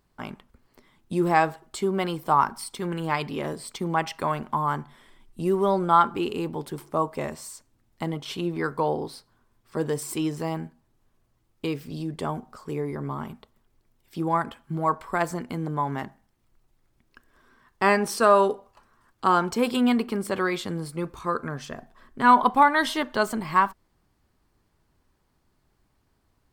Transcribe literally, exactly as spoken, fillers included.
mind. You have too many thoughts, too many ideas, too much going on. You will not be able to focus and achieve your goals for this season if you don't clear your mind, if you aren't more present in the moment. And so, um, taking into consideration this new partnership. Now, a partnership doesn't have